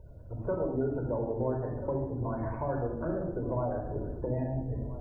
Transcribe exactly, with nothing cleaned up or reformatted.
Several years ago, the Lord had placed in my heart an earnest desire to stand